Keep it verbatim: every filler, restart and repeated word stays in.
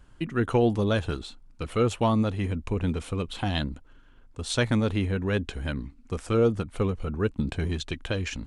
Pete recalled the letters, the first one that he had put into Philip's hand, the second that he had read to him, the third that Philip had written to his dictation.